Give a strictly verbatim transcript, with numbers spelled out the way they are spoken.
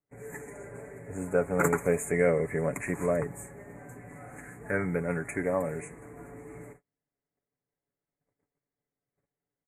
This is definitely the place to go if you want cheap lights. Haven't been under two dollars.